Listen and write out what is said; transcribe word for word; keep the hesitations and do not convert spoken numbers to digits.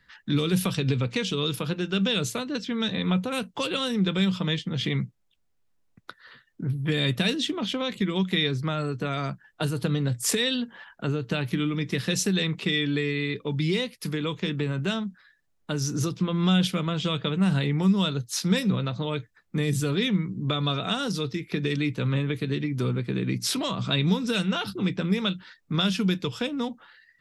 לא לפחד לבקש, לא לפחד לדבר, אז שמתי לעצמי מטרה, כל יום אני מדבר עם חמש נשים. והייתה איזושהי מחשבה, כאילו, אוקיי, אז מה, אתה, אז אתה מנצל, אז אתה כאילו לא מתייחס אליהם כאל אובייקט ולא כאל בן אדם, אז זאת ממש ממש לא הכוונה, האימון הוא על עצמנו, אנחנו רק נעזרים במראה הזאת כדי להתאמן וכדי לגדול וכדי לצמוח. האימון זה אנחנו מתאמנים על משהו בתוכנו,